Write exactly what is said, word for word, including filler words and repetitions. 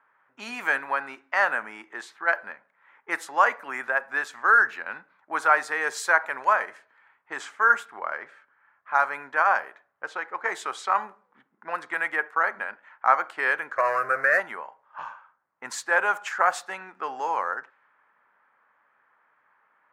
even when the enemy is threatening. It's likely that this virgin was Isaiah's second wife, his first wife having died. It's like, okay, so someone's going to get pregnant, have a kid, and call him Emmanuel. Instead of trusting the Lord,